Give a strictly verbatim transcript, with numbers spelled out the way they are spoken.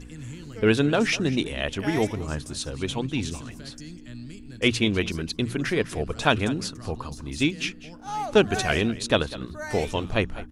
There is a notion in the air to reorganize the service on these lines. eighteen Regiments Infantry at four battalions, four companies each. third Battalion, skeleton, fourth on paper.